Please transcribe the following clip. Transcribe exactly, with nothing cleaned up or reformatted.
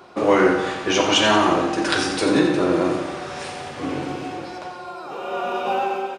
Les Georgiens étaient très étonnés de,